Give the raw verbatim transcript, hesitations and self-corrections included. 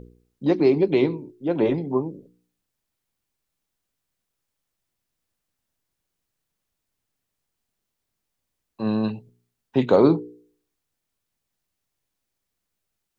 Dứt điểm, dứt điểm, dứt điểm vẫn ừ. Thi cử.